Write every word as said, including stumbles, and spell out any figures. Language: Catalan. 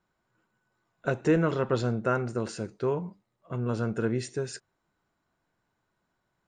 Atén els representants del sector en les entrevistes que realitza.